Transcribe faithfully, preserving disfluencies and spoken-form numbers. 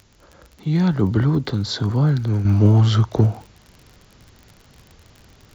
я люблю танцевальную музыку